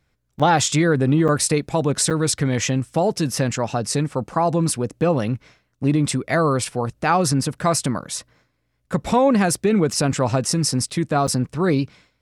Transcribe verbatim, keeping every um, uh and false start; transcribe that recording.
Last year, the New York State Public Service Commission faulted Central Hudson for problems with billing, leading to errors for thousands of customers. Capone has been with Central Hudson since two thousand three,